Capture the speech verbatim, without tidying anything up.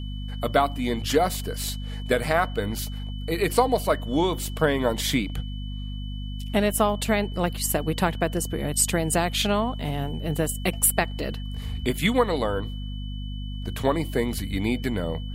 about the injustice that happens. It's almost like wolves preying on sheep. And it's all, trans- like you said, we talked about this, but it's transactional and, and it's expected. If you want to learn the twenty things that you need to know